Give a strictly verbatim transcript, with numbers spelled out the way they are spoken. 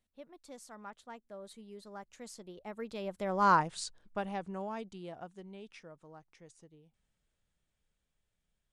Hypnotists are much like those who use electricity every day of their lives, but have no idea of the nature of electricity.